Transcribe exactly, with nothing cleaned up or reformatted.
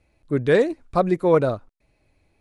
Good day, Public Order.